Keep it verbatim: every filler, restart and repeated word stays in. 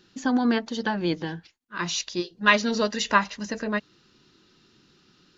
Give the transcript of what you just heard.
São momentos da vida. Acho que. Mas nos outros parques você foi mais.